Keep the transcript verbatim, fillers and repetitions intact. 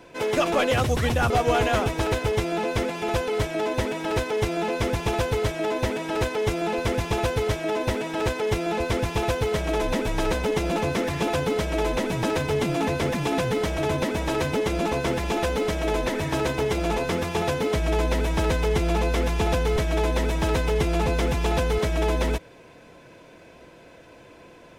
Kampani yangu kindamba bwana.